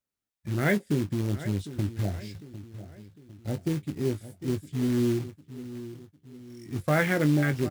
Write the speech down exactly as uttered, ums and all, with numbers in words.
And I think the answer is compassion. I think if if you if I had a magic